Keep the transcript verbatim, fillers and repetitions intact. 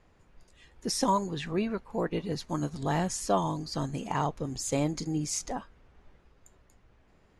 The song was re-recorded as one of the last songs on the album Sandinista!